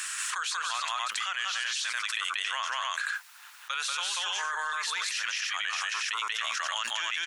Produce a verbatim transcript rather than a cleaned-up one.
person ought to be punished simply for being drunk, but a soldier or a policeman should be punished for being drunk on duty.